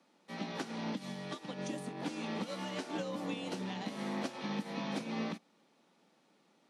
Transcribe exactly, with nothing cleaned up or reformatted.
I'ma just be a glowing light.